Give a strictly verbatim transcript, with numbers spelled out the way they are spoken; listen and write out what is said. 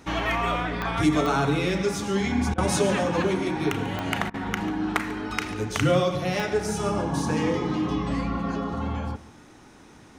People out in the streets, y'all saw on the way he did it. The drug habits, some say.